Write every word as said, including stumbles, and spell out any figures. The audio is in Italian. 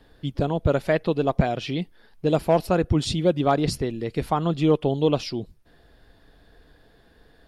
Orbitano, per effetto della Percy, della forza repulsiva di varie stelle che fanno il girotondo lassù.